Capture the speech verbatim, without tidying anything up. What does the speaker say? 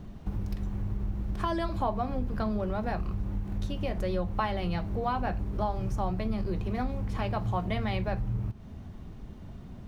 ถ้าเรื่องพอว่ามึงกังวลว่าแบบขี้เกียจจะยกไปอะไรเงี้ยกูว่าแบบลองซ้อมเป็นอย่างอื่นที่ไม่ต้องใช้กับพอปได้ไหมแบบ